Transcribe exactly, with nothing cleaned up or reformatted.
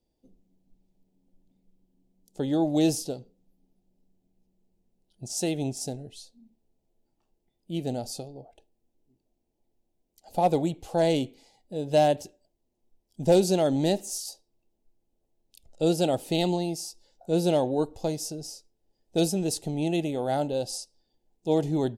for your wisdom in saving sinners, even us, O Lord. Father, we pray that those in our midst, those in our families, those in our workplaces, those in this community around us, Lord, who are